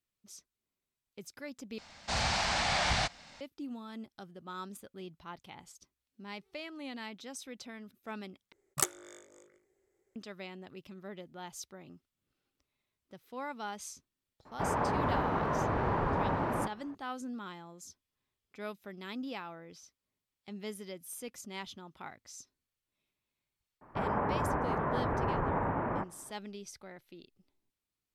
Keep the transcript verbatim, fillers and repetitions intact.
It's great to be fifty-one of the Moms That Lead podcast. My family and I just returned from an intervan that we converted last spring. The four of us, plus two dogs, traveled seven thousand miles, drove for ninety hours, and visited six national parks. And basically lived together in seventy square feet.